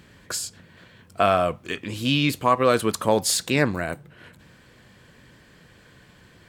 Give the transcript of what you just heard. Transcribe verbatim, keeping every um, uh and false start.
Uh, he's popularized what's called scam rap.